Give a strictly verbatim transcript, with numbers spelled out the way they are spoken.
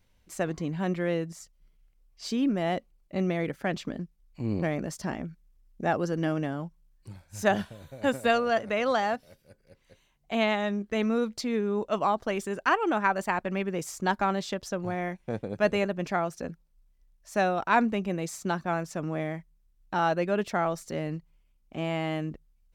seventeen hundreds. She met and married a Frenchman mm. during this time. That was a no-no. So, so they left and they moved to, of all places, I don't know how this happened. Maybe they snuck on a ship somewhere, but they end up in Charleston. So I'm thinking they snuck on somewhere. Uh, they go to Charleston, and